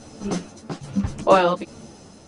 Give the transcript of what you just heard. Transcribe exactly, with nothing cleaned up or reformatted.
oil.